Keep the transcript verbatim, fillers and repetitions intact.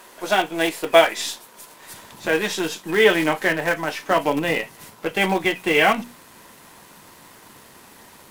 was underneath the base. So this is really not going to have much problem there. But then we'll get down